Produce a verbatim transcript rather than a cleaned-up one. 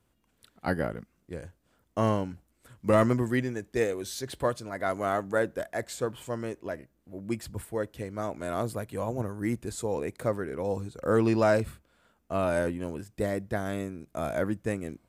I got it. Yeah. Um, but I remember reading it there. It was six parts, and like I when I read the excerpts from it, like weeks before it came out, man, I was like, yo, I want to read this all. They covered it all, his early life, uh, you know, his dad dying, uh, everything, and